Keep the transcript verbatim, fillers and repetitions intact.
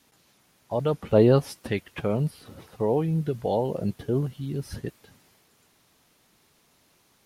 Other players take turns throwing the ball until he is hit.